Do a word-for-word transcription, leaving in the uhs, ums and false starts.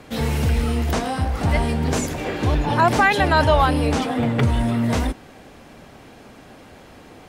I'll find another one here.